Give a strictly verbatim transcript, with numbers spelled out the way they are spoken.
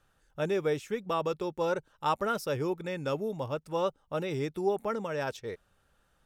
અને વૈશ્વિક બાબતો પર આપણા સહયોગને નવું મહત્ત્વ અને હેતુઓ પણ મળ્યા છે.